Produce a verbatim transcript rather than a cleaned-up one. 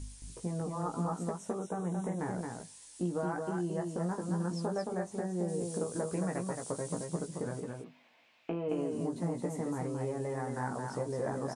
que no, no, no hace absolutamente nada. nada. Y va y, va, y hace una, una, una sola clase de, creo, la primera para correr, por decirlo así. Eh, mucha gente se marea, le da náuseas, le da